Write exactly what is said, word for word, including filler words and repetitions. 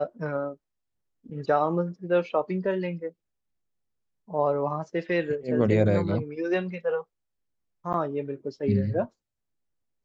अ, जामा मस्जिद की तरफ शॉपिंग कर लेंगे और वहां से फिर ये चल बढ़िया देंगे हम रहेगा। म्यूजियम की तरफ। हाँ, ये बिल्कुल सही हम्म। रहेगा।